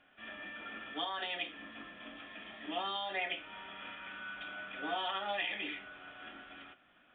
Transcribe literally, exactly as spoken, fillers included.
Come on, Amy. Come on, Amy. Come on, Amy.